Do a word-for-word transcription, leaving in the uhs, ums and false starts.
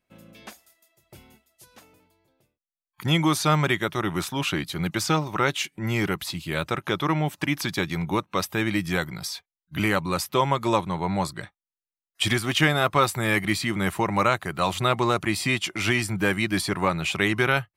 Книгу «Саммари», который вы слушаете, написал врач-нейропсихиатр, которому в тридцать один год поставили диагноз – глиобластома головного мозга. Чрезвычайно опасная и агрессивная форма рака должна была пресечь жизнь Давида Сервана Шрейбера